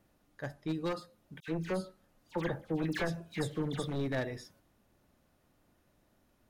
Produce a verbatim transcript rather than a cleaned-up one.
castigos, ritos, obras públicas y asuntos militares.